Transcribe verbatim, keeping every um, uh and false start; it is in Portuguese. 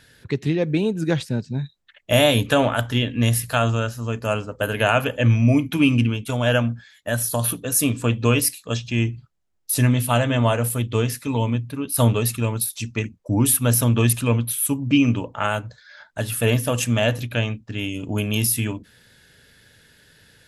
Porque trilha é bem desgastante, né? É, então, a tri... nesse caso, essas oito horas da Pedra Gávea é muito íngreme. Então, era é só, su- assim, foi dois, qui- acho que, se não me falha a memória, foi dois quilômetros, são dois quilômetros de percurso, mas são dois quilômetros subindo. A, a diferença altimétrica entre o início e o